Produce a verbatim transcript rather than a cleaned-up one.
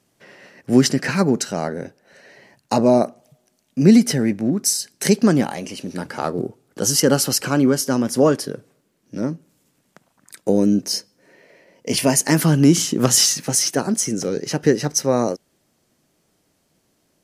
wo ich eine Cargo trage. Aber Military Boots trägt man ja eigentlich mit einer Cargo. Das ist ja das, was Kanye West damals wollte. Ne? Und ich weiß einfach nicht, was ich, was ich da anziehen soll. Ich habe ja, ich habe zwar